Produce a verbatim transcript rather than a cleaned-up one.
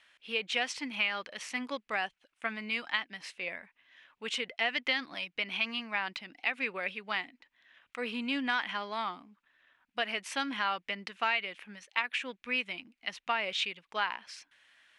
He had just inhaled a single breath from a new atmosphere, which had evidently been hanging round him everywhere he went, for he knew not how long, but had somehow been divided from his actual breathing as by a sheet of glass.